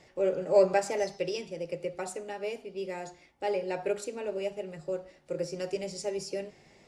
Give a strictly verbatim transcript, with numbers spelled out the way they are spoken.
O, o en base a la experiencia, de que te pase una vez y digas, vale, la próxima lo voy a hacer mejor, porque si no tienes esa visión,